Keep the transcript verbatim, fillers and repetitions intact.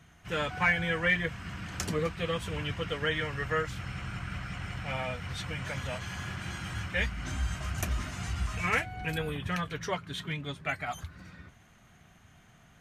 The Pioneer radio, we hooked it up so when you put the radio in reverse, uh, the screen comes up. Okay? Alright? And then when you turn off the truck, the screen goes back out.